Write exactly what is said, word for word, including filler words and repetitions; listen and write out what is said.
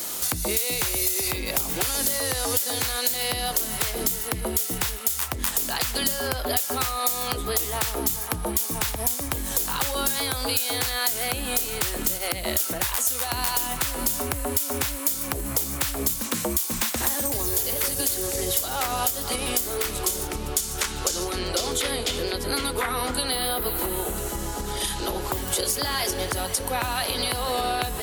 Yeah, I wanna do everything I never had, like the love that comes with life. I were empty and I hated that, but I survived. I don't wanna get to go to a place where all the demons go, where the wind don't change and nothing on the ground can ever cool. No hope, just lies, and you start to cry in your bed.